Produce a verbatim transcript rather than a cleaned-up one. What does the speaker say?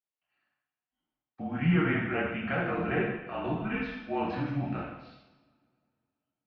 Podria haver practicat el dret a Londres o als seus voltants.